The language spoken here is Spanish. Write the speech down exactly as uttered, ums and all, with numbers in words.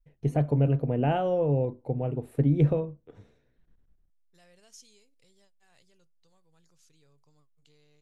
Quizás comerla como helado o como algo frío. La verdad sí, ¿eh? Ella, ella lo toma como algo frío, como que